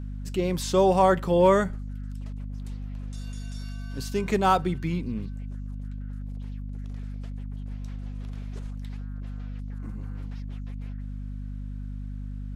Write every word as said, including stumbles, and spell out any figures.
This game's so hardcore. This thing cannot be beaten.